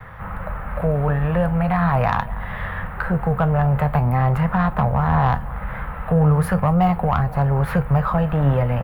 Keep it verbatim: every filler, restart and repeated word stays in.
กูเลือกไม่ได้อ่ะคือกูกำลังจะแต่งงานใช่ป่ะแต่ว่ากูรู้สึกว่าแม่กูอาจจะรู้สึกไม่ค่อยดีอะไร